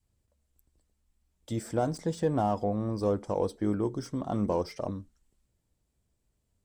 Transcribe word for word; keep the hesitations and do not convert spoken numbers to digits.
Die pflanzliche Nahrung sollte aus biologischem Anbau stammen.